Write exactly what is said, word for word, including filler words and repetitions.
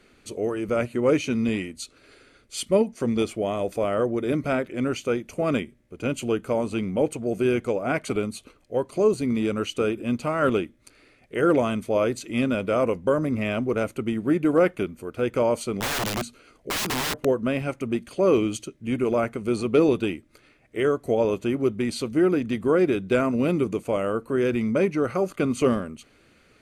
or evacuation needs. Smoke from this wildfire would impact Interstate twenty, potentially causing multiple vehicle accidents or closing the interstate entirely. Airline flights in and out of Birmingham would have to be redirected for takeoffs and landings, or the airport may have to be closed due to lack of visibility. Air quality would be severely degraded downwind of the fire, creating major health concerns.